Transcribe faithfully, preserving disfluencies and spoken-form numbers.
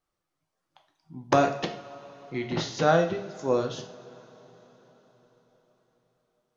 But he decided first.